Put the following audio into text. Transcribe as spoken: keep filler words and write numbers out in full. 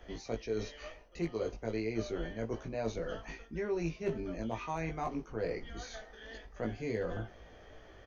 such as Tiglath-Pileser and Nebuchadnezzar, nearly hidden in the high mountain crags. From here,